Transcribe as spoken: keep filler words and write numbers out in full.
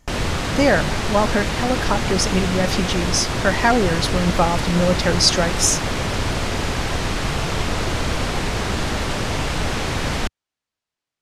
There, while her helicopters aided refugees, her Harriers were involved in military strikes.